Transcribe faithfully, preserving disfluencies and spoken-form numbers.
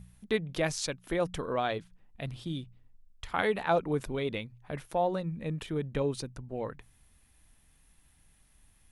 Guests had failed to arrive, and he, tired out with waiting, had fallen into a doze at the board.